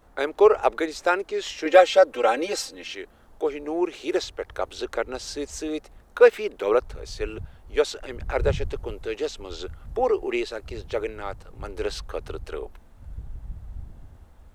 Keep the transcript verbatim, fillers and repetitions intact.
أمۍ کوٚر افغانستان کِس شجاع شاہ درانی یَس نِش کوہ نور ہیرس پٮ۪ٹھ قبضہٕ کرنس سۭتۍ سۭتۍ کٲفی دولت حٲصِل یۄس أمۍ ارداہ شیٚتھ تہٕ کُنتٲجی ہَس منٛز پوٗرٕ اُڈیسا کِس جگن ناتھ مندرس خٲطرٕ ترٲو۔